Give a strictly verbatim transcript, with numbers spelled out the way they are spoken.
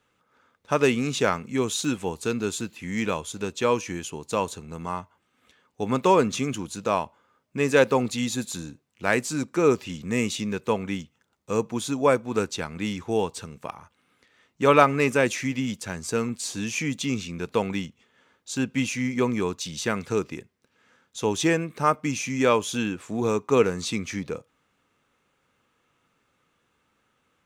它的影响又是否真的是体育老师的教学所造成的吗？我们都很清楚知道，内在动机是指来自个体内心的动力，而不是外部的奖励或惩罚。要让内在驱力产生持续进行的动力，是必须拥有几项特点。首先，它必须要是符合个人兴趣的。